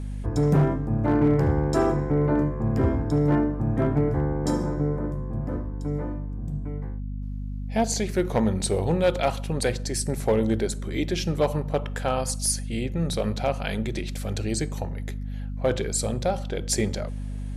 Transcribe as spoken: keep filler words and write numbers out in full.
Herzlich willkommen zur hundertachtundsechzigsten Folge des Poetischen Wochenpodcasts Jeden Sonntag ein Gedicht von Therese Krommig. Heute ist Sonntag, der zehnte